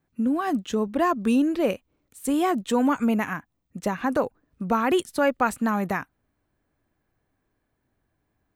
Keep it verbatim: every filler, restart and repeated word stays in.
ᱱᱚᱶᱟ ᱡᱚᱵᱨᱟ ᱵᱤᱱ ᱨᱮ ᱥᱮᱭᱟ ᱡᱚᱢᱟᱜ ᱢᱮᱱᱟᱜᱼᱟ ᱡᱟᱦᱟᱸ ᱫᱚ ᱵᱟᱹᱲᱤᱡ ᱥᱚᱭ ᱯᱟᱥᱱᱟᱣ ᱮᱫᱟ ᱾